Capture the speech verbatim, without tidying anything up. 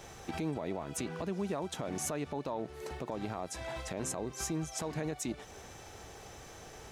經緯環節，我哋會有詳細嘅報道。不過以下請首先收聽一節